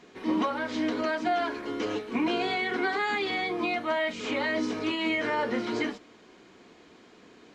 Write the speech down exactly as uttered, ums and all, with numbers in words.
В ваших глазах мирное небо, счастье и радость в сердце.